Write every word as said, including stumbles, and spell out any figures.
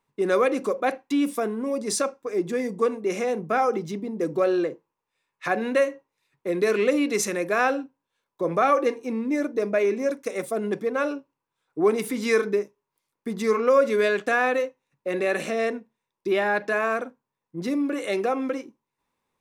ina waɗi ko ɓatti fannuji sappo e joyi gonɗi hen bawɗi jibinde golle. Hande e nder leydi Senegal ko mbawɗen innirde mbaylirka e fannu pinal woni fijirde pijirloji weltare e nder hen tiyatar, jimri e ngamri,